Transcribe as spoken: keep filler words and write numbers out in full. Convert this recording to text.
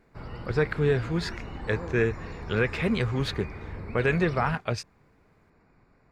Og så kunne jeg huske, at, eller der kan jeg huske, hvordan det var at